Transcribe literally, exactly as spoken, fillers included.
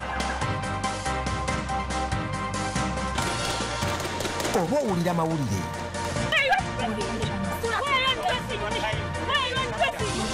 oba owulira amawulire